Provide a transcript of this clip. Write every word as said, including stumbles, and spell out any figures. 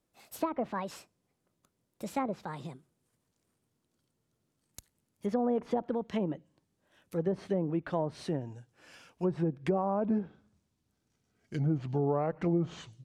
sacrifice to satisfy him. His only acceptable payment for this thing we call sin was that God, in his miraculous